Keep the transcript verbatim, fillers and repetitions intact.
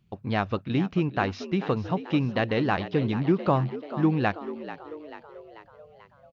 Nhà vật lý thiên tài Stephen Hawking đã để lại cho những đứa con, luôn lạc